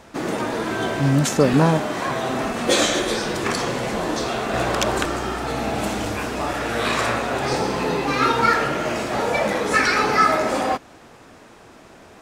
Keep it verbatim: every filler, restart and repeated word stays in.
สวยมาก